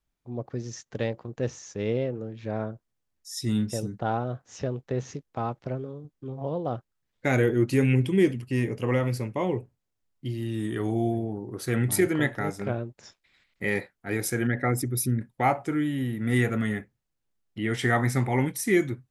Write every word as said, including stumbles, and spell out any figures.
alguma coisa estranha acontecendo, já Sim, sim. tentar se antecipar para não, não rolar. Cara, eu, eu tinha muito medo, porque eu trabalhava em São Paulo e eu, eu saía muito Lá é cedo da minha casa, né? complicado. É, aí eu saía da minha casa, tipo assim, quatro e meia da manhã. E eu chegava em São Paulo muito cedo.